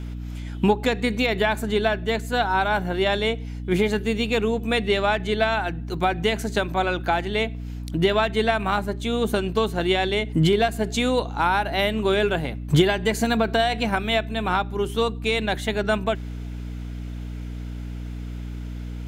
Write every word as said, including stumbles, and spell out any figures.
मुख्य अतिथि अजाक्स जिला अध्यक्ष आर आर हरियाले, विशेष अतिथि के रूप में देवास जिला उपाध्यक्ष चंपालाल काजले, देवास जिला महासचिव संतोष हरियाले, जिला सचिव आर एन गोयल रहे। जिला अध्यक्ष ने बताया कि हमें अपने महापुरुषों के नक्शे कदम पर